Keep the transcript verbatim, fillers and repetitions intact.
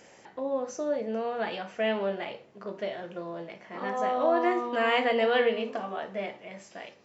oh so you know like your friend won't like go back alone that kind then I was like oh that's nice I never really thought about that as like